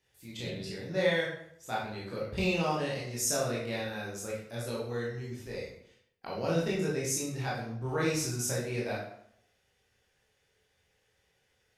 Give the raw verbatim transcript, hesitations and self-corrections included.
a few changes here and there, slap a new coat of paint on it, and you sell it again as like as though it were a new thing. Now, one of the things that they seem to have embraced is this idea that